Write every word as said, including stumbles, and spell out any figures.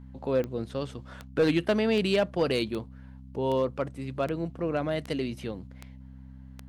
un poco vergonzoso, pero yo también me iría por ello, por participar en un programa de televisión.